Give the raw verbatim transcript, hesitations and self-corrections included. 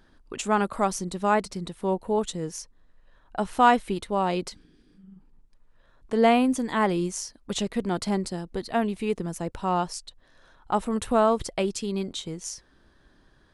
which ran across and divided into four quarters, of five feet wide. The lanes and alleys, which I could not enter, but only viewed them as I passed, are from twelve to eighteen inches.